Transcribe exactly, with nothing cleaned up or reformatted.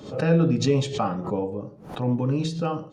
Fratello di James Pankov, trombonista